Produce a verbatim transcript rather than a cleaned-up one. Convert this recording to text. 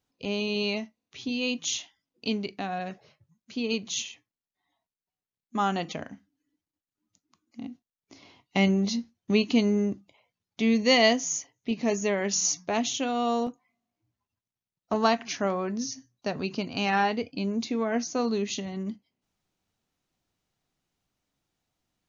a pH in uh, pH monitor. Okay. And we can do this because there are special electrodes that we can add into our solution